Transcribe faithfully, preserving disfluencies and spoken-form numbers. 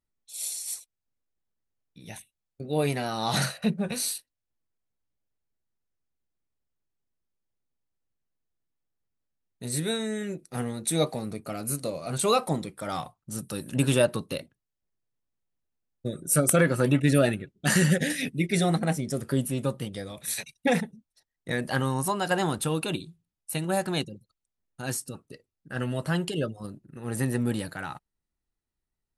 いや、すごいなぁ。自分、あの、中学校の時からずっと、あの、小学校の時からずっと陸上やっとって。うん、そ、それこそ陸上やねんけど。陸上の話にちょっと食いついとってんけど。いや、あの、その中でも長距離、せんごひゃくメートル走っとって。あの、もう短距離はもう、俺全然無理やから。